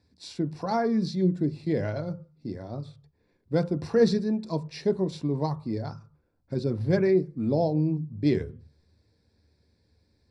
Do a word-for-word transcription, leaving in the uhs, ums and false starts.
surprise you to hear, he asked, that the president of Czechoslovakia has a very long beard.